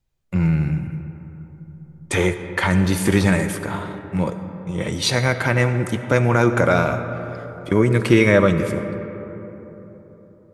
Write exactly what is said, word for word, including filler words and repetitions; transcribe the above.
うーん。って感じするじゃないですか。もう、いや、医者が金いっぱいもらうから、病院の経営がやばいんですよ。